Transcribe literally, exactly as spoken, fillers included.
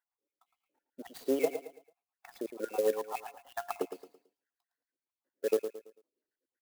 Quisiera que su verdadero papá ya apareciera, pero